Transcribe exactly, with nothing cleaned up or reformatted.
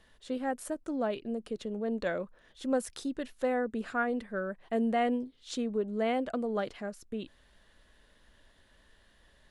She had set the light in the kitchen window. She must keep it fair behind her, and then she would land on the lighthouse beach.